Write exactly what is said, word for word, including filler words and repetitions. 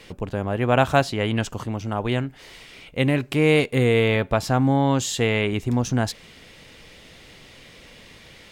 Puerto de Madrid-Barajas, y allí nos cogimos un avión en el que eh, pasamos, eh, hicimos unas...